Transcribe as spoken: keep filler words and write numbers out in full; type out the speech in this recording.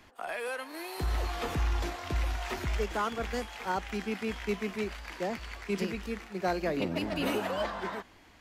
एक काम करते हैं, आप पीपीपी पीपीपी क्या है पीपीपी किट निकाल के आइए।